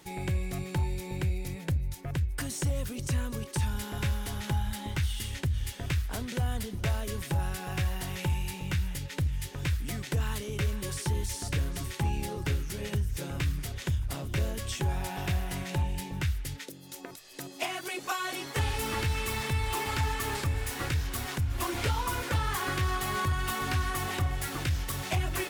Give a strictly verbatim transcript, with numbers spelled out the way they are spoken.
Cause every time we touch, I'm blinded by your vibe. You got it in your system, feel the rhythm of the tribe. Everybody dance for your ride. Everybody